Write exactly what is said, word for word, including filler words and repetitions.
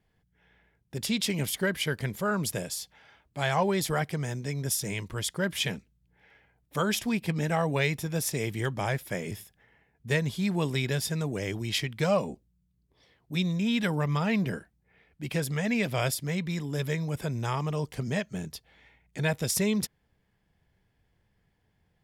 The teaching of Scripture confirms this by always recommending the same prescription. First, we commit our way to the Savior by faith, then He will lead us in the way we should go. We need a reminder, because many of us may be living with a nominal commitment, and at the same time,